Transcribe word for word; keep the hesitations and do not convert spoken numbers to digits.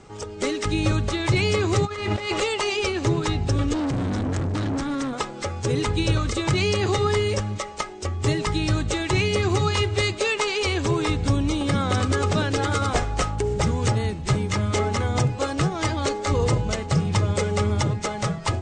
दिल की उजड़ी हुई बिगड़ी हुई दुनिया, दिल की उजड़ी हुई दिल की उजड़ी हुई बिगड़ी हुई दुनिया न बना, तूने दीवाना बनाया तो मैं दीवाना बना।